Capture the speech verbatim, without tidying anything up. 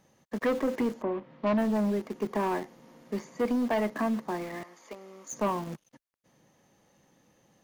A group of people, one of them with a guitar, was sitting by the campfire and singing songs.